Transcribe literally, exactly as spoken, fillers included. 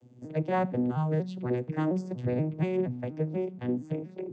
The gap in knowledge when it comes to treating pain effectively and safely.